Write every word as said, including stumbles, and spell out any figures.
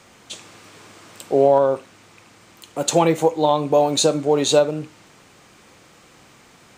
or a twenty foot long Boeing seven forty-seven,